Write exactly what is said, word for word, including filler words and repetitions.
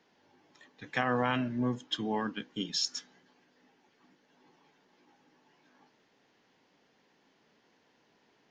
The caravan moved toward the east.